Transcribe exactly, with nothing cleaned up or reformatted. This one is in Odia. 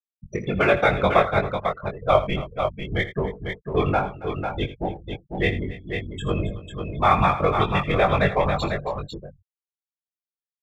ସେତେବେଳେ ତାଙ୍କ ପାଖରେ ପାଖରେ ଟପି ଟପି ମେଟୁ ମେଟୁ ଟୁନା ଟୁନା ଟିକୁ ଟିକୁ ଲେଲି ଲେଲି ଝୁନି ଝୁନି ମାମା ପ୍ରଭୃତି ପିଲାମାନେ ପହଞ୍ଚିଲେ ପହଞ୍ଚିଲେ